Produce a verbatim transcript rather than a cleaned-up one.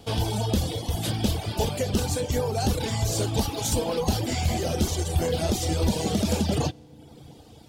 Porque me enseñó la risa cuando solo había desesperación.